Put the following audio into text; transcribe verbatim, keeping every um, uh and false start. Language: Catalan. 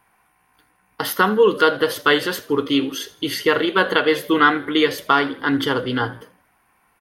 Està envoltat d'espais esportius i s'hi arriba a través d'un ampli espai enjardinat.